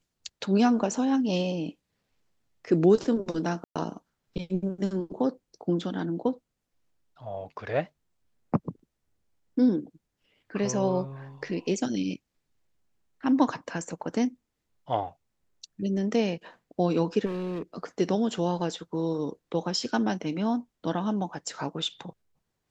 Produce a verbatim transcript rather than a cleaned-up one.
동양과 서양의 그 모든 문화가 있는 곳, 공존하는 곳. 어, 그래? 음. 그래서 그, 그 예전에 한 번 갔다 왔었거든. 어, 그랬는데 어 여기를 그때 너무 좋아가지고 너가 시간만 되면 너랑 한번 같이 가고 싶어.